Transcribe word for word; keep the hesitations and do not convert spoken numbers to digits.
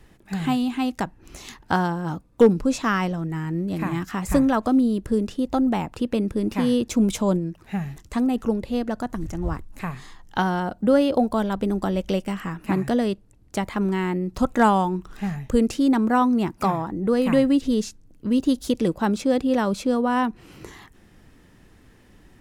ให้ให้กับกลุ่มผู้ชายเหล่านั้นอย่างนี้ค่ะซึ่งเราก็มีพื้นที่ต้นแบบที่เป็นพื้นที่ชุมชนทั้งในกรุงเทพแล้วก็ต่างจังหวัดด้วยองค์กรเราเป็นองค์กรเล็กๆอะค่ะมันก็เลยจะทำงานทดลองพื้นที่น้ำร่องเนี่ยก่อนด้วยด้วยวิธีวิธีคิดหรือความเชื่อที่เราเชื่อว่า